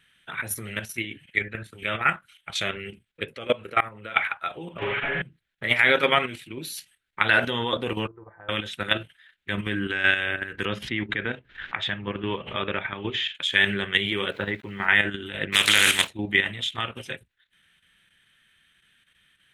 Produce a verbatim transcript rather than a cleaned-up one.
أحسّن من نفسي جدًا في الجامعة، عشان الطلب بتاعهم ده أحققه أول حاجة. تاني حاجة طبعًا الفلوس، على قد ما باقدر برضه باحاول أشتغل جنب ال دراستي وكده، عشان برضه أقدر أحوّش، عشان لمّا ييجي وقتها يكون معايا ال المبلغ المطلوب يعني عشان أعرف أسافر.